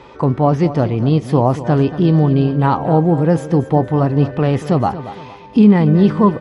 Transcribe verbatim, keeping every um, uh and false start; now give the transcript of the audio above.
Kompozitori nisu ostali imuni na ovu vrstu popularnih plesova i na njihov